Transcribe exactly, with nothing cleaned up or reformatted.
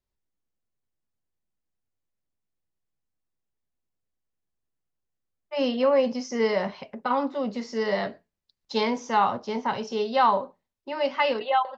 对，因为就是很帮助，就是减少减少一些药，因为它有药物